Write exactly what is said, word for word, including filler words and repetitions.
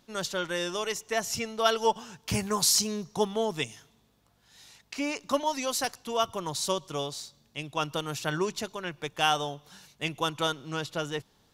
a nuestro alrededor esté haciendo algo que nos incomode. ¿Qué, ¿Cómo Dios actúa con nosotros en cuanto a nuestra lucha con el pecado, en cuanto a nuestras defensas